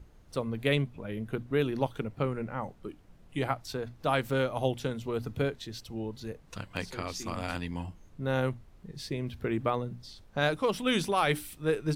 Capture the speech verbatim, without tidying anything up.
on the gameplay and could really lock an opponent out, but you had to divert a whole turn's worth of purchase towards it. Don't make so cards seemed, like that anymore. No, it seemed pretty balanced. Uh, of course, Lose Life, the, the